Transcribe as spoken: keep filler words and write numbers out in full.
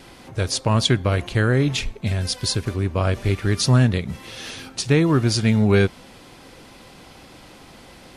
that's sponsored by CareAge and specifically by Patriots Landing. Today we're visiting with